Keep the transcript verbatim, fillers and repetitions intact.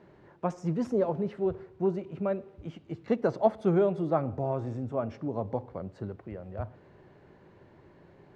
Was, Sie wissen ja auch nicht, wo, wo Sie, ich meine, ich, ich kriege das oft zu hören, zu sagen, boah, Sie sind so ein sturer Bock beim Zelebrieren, ja.